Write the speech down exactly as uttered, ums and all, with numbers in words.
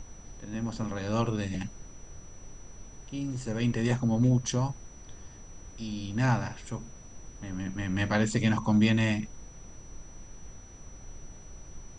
Tenemos alrededor de quince, veinte días como mucho. Y nada, yo me, me- me- me parece que nos conviene